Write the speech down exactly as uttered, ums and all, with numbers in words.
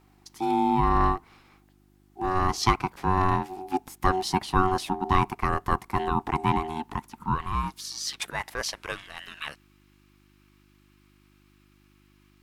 всякаква вид там сексуална свобода и така нататък, неопределени и практикувани. Всичко това са правила.